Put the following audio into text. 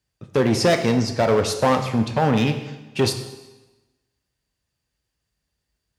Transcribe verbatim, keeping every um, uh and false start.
thirty seconds, got a response from Tony, just